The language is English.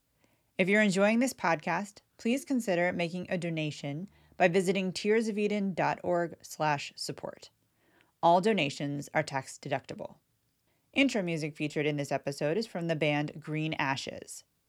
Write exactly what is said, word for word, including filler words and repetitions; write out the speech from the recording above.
If you're enjoying this podcast, please consider making a donation by visiting tearsofeden.org slash support. All donations are tax deductible. Intro music featured in this episode is from the band Green Ashes.